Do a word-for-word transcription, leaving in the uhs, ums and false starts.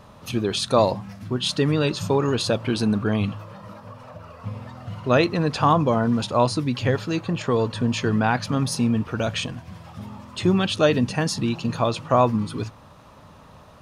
through their skull, which stimulates photoreceptors in the brain. Light in the tom barn must also be carefully controlled to ensure maximum semen production. Too much light intensity can cause problems with